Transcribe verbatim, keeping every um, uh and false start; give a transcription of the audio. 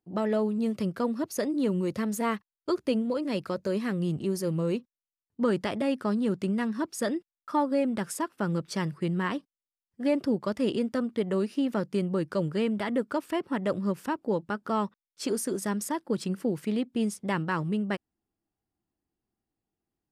bao lâu nhưng thành công hấp dẫn nhiều người tham gia, ước tính mỗi ngày có tới hàng nghìn user mới. Bởi tại đây có nhiều tính năng hấp dẫn, kho game đặc sắc và ngập tràn khuyến mãi. Game thủ có thể yên tâm tuyệt đối khi vào tiền bởi cổng game đã được cấp phép hoạt động hợp pháp của Pacor, chịu sự giám sát của chính phủ Philippines đảm bảo minh bạch.